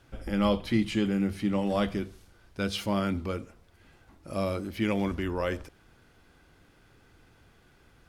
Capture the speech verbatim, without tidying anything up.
and I'll teach it, and if you don't like it, that's fine, but uh, if you don't want to be right.